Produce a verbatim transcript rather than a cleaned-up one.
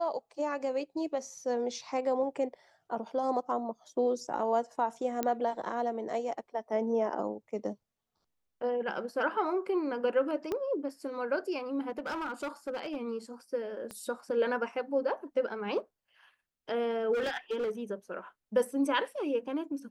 اوكي عجبتني، بس مش حاجة ممكن اروح لها مطعم مخصوص او ادفع فيها مبلغ اعلى من اي اكلة تانية او كده. أه لا بصراحة ممكن اجربها تاني، بس المرة دي يعني ما هتبقى مع شخص بقى، يعني شخص الشخص اللي انا بحبه ده هتبقى معاه. أه ولا هي لذيذة بصراحة، بس انت عارفة هي كانت